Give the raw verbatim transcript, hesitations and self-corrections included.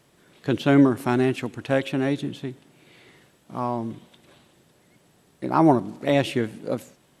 Consumer Financial Protection Agency. Um, and I want to ask you a, a